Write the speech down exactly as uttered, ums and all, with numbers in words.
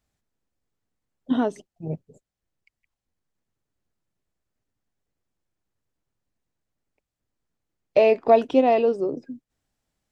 Ajá, sí. Eh, cualquiera de los dos.